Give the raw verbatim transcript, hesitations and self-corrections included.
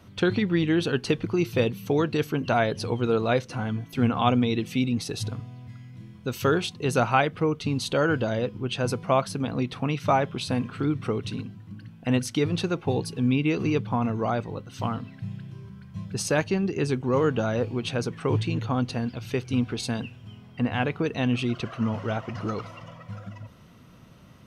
Turkey breeders are typically fed four different diets over their lifetime through an automated feeding system. The first is a high-protein starter diet, which has approximately twenty-five percent crude protein, and it's given to the poults immediately upon arrival at the farm. The second is a grower diet, which has a protein content of fifteen percent and adequate energy to promote rapid growth.